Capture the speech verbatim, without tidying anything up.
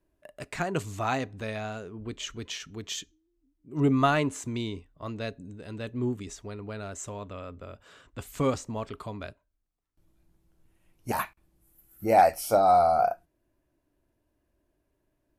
a kind of vibe there, which which which reminds me on that and that movies when when I saw the the the first Mortal Kombat. Yeah, yeah, it's uh,